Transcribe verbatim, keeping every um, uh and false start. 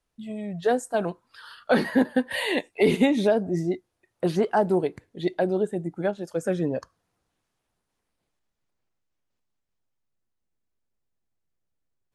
du jazz talon. Et j'a- j'ai j'ai adoré. J'ai adoré cette découverte, j'ai trouvé ça génial.